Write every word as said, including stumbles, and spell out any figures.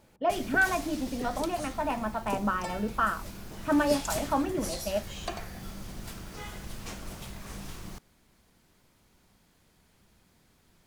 แล้วอีกห้านาทีจริงๆเราต้องเรียกนักแสดงมาสแตนบายแล้วหรือเปล่าทำไมยังปล่อยให้เขาไม่อยู่ในเซต